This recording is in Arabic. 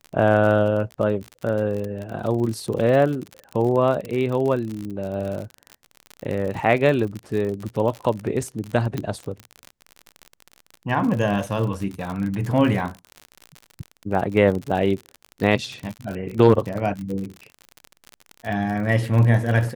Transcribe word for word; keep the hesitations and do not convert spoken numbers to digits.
آه طيب، آه أول سؤال هو إيه هو ال- آه الحاجة اللي بت- بتلقب باسم الذهب الأسود؟ يا عم ده سؤال بسيط يا عم، البترول يا عم. لا، جامد لعيب. ماشي. عيب عليك، دورك. عيب عليك. آه ماشي، ممكن أسألك